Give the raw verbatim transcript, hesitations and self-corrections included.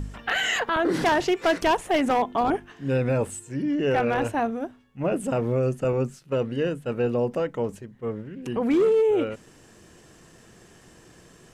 Handicachée podcast saison un. Mais merci. Comment euh, ça va? Moi, ça va, ça va super bien. Ça fait longtemps qu'on ne s'est pas vu. Oui! Euh,